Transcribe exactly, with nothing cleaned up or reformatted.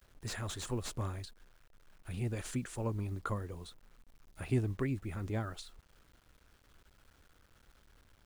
This house is full of spies. I hear their feet follow me in the corridors. I hear them breathe behind the arras.